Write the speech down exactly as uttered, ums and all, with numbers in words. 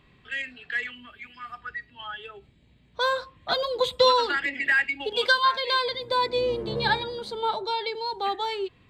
Ren, kayong, yung mga kapatid mo ayaw. Ha? Anong gusto? Sa akin si daddy mo. Hindi ka nga kilala ni daddy. Hindi niya alam sa mga ugali mo, babay.